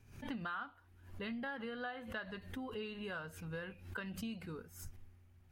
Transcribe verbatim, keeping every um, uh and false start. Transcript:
Looking at the map, Linda realized that the two areas were contiguous.